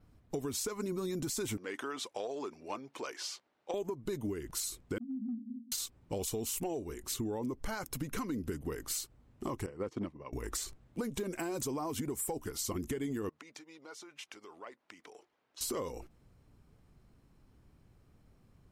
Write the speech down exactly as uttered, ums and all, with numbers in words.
Over seventy million decision makers all in one place. All the bigwigs. Also smallwigs who are on the path to becoming bigwigs. Okay, that's enough about wigs. LinkedIn Ads allows you to focus on getting your B two B message to the right people. So,